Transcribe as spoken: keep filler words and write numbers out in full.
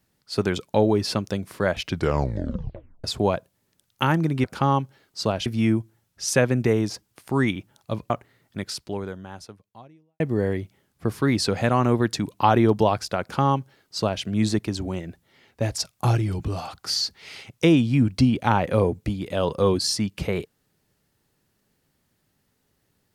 so there's always something fresh to download. Guess what? I'm going to give com slash review seven days free of and explore their massive audio library for free. So head on over to audioblocks.com slash music is win. That's Audioblocks. A U D I O B L O C K